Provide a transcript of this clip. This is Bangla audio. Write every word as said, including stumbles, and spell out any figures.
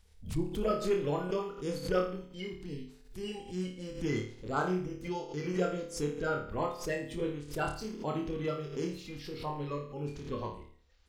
যুক্তরাজ্যের London S W U P তিন ই তে রানী দ্বিতীয় Elizabeth centre broad sanctuary Churchill অডিটোরিয়ামে এই শীর্ষ সম্মেলন অনুষ্ঠিত হবে।